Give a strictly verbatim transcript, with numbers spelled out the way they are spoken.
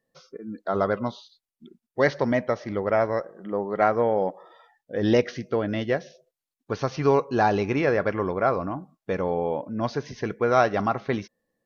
al habernos puesto metas y logrado, logrado el éxito en ellas, pues ha sido la alegría de haberlo logrado, ¿no? Pero no sé si se le pueda llamar felicidad